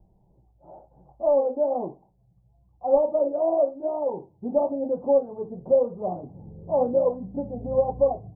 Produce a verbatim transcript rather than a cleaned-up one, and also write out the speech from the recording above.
Oh no! Oh, buddy, oh no! He got me in the corner with the clothesline. Oh no, he's picking you up up.